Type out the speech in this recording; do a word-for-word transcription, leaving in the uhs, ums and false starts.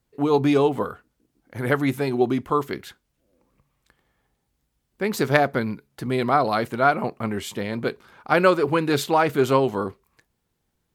will be over and everything will be perfect. Things have happened to me in my life that I don't understand, but I know that when this life is over,